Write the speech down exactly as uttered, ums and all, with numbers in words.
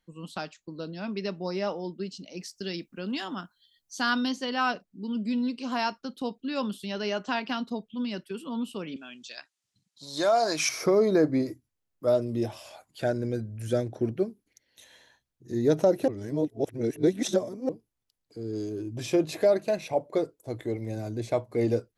uzun saç kullanıyorum. Bir de boya olduğu için ekstra yıpranıyor ama sen mesela bunu günlük hayatta topluyor musun ya da yatarken toplu mu yatıyorsun? Onu sorayım önce. Yani şöyle bir ben bir kendime düzen kurdum. E, yatarken e, dışarı çıkarken şapka takıyorum genelde. Şapkayla